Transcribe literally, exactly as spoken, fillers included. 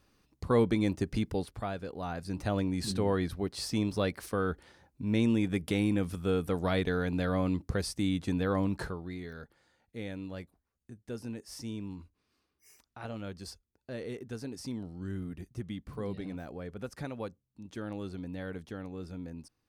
probing into people's private lives and telling these mm-hmm. stories, which seems like for mainly the gain of the the writer and their own prestige and their own career. And like, it doesn't it seem, I don't know, just uh, it doesn't it seem rude to be probing yeah. in that way? But that's kind of what journalism and narrative journalism and